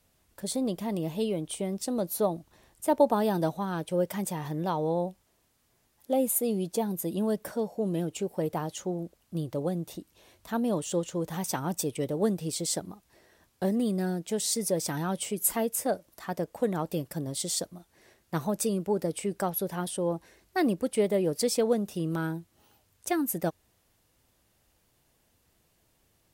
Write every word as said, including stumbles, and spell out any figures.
可是你看你的黑眼圈这么重，再不保养的话就会看起来很老哦。类似于这样子，因为客户没有去回答出你的问题，他没有说出他想要解决的问题是什么，而你呢就试着想要去猜测他的困扰点可能是什么，然后进一步的去告诉他说，那你不觉得有这些问题吗？这样子的